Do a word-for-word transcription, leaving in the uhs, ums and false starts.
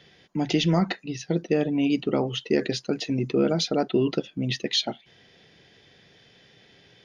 Matxismoak gizartearen egitura guztiak estaltzen dituela salatu dute feministek sarri.